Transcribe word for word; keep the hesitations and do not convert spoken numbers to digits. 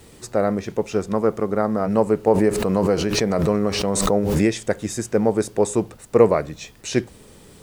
Staramy się poprzez nowe programy, a nowy powiew to nowe życie na Dolnośląską wieś w taki systemowy sposób wprowadzić. Przy